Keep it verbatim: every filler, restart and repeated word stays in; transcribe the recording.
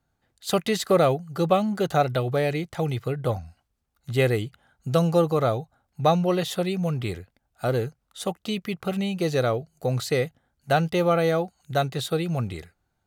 छत्तीसगढ़आव गोबां गोथार दावबायारि थावनिफोर दं, जेरै डंगरगढ़आव बाम्बलेश्वरी मन्दिर आरो शक्ति पीठफोरनि गेजेराव गंसे दान्तेवाड़ायाव दान्तेश्वरी मन्दिर।